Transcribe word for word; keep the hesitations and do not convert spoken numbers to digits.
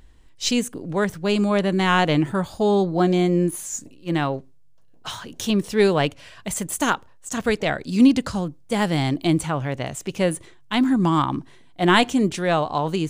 she's worth way more than that. And her whole woman's, you know, oh, it came through. Like I said, stop, stop right there. You need to call Devin and tell her this because I'm her mom and I can drill all these